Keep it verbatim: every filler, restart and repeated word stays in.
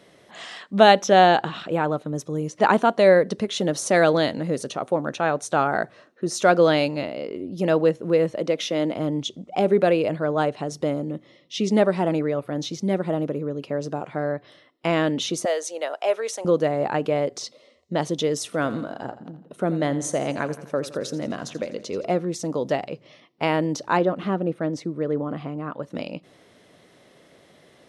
But uh, yeah, I love them as bullies. I thought their depiction of Sarah Lynn, who's a ch- former child star, who's struggling, you know, with, with addiction, and everybody in her life has been, she's never had any real friends. She's never had anybody who really cares about her. And she says, you know, every single day I get messages from uh, from men saying I was the first person they masturbated to every single day. And I don't have any friends who really want to hang out with me.